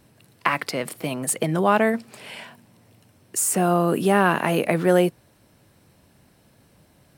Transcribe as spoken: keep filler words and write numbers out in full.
active things in the water. So yeah, I, I really